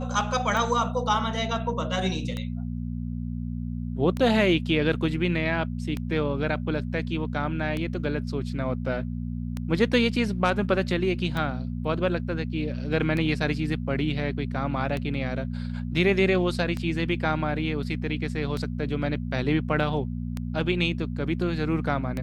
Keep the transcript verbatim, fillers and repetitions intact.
आपका पढ़ा हुआ आपको काम आ जाएगा, आपको पता भी नहीं चलेगा। वो तो है ही कि अगर कुछ भी नया आप सीखते हो, अगर आपको लगता है कि वो काम ना आए, ये तो गलत सोचना होता है। मुझे तो ये चीज़ बाद में पता चली है कि हाँ, बहुत बार लगता था कि अगर मैंने ये सारी चीज़ें पढ़ी है, कोई काम आ रहा कि नहीं आ रहा। धीरे धीरे वो सारी चीज़ें भी काम आ रही है। उसी तरीके से हो सकता है जो मैंने पहले भी पढ़ा हो, अभी नहीं तो कभी तो ज़रूर काम आने